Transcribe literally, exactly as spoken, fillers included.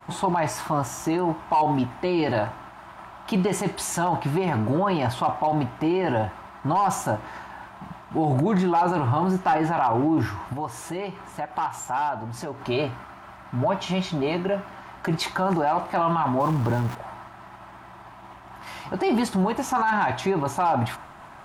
Não sou mais fã seu, palmiteira. Que decepção, que vergonha, sua palmiteira. Nossa, orgulho de Lázaro Ramos e Thaís Araújo. Você, você é passado, não sei o que. Um monte de gente negra criticando ela porque ela namora um branco. Eu tenho visto muito essa narrativa, sabe?